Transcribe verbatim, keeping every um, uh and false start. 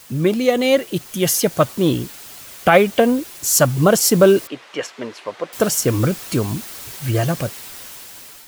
Millionaire इत्यस्य पत्नी टैटन् submersible इत्यस्मिन् स्वपुत्रस्य मृत्युं व्यलपत्।